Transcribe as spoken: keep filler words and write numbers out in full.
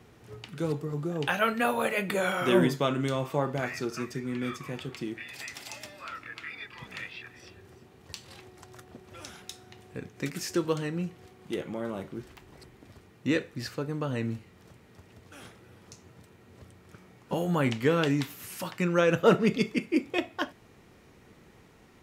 Go, bro, go. I don't know where to go. They respawned me all far back, so it's gonna take me a minute to catch up to you. I think he's still behind me. Yeah, more likely. Yep, he's fucking behind me. Oh my god, he's fucking right on me.